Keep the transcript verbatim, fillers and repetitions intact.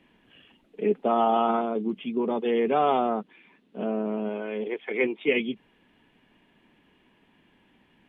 eta gutxi gora behera uh, referentzia egiten